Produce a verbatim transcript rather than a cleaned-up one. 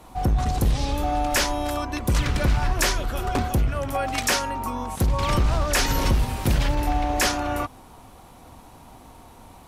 Ooh, the trigger. Nobody gonna do for you.